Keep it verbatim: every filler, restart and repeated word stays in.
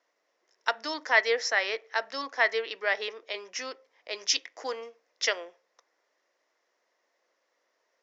Abdul Kadir Syed, Abdul Kadir Ibrahim, and Jude and Jit Koon Ch'ng.